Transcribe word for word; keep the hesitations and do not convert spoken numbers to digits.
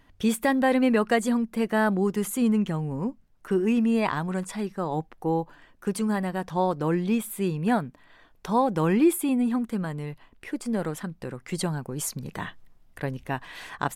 비슷한 발음의 몇 가지 형태가 모두 쓰이는 경우 그 의미에 아무런 차이가 없고 그중 하나가 더 널리 쓰이면 더 널리 쓰이는 형태만을 표준어로 삼도록 규정하고 있습니다. 그러니까 앞서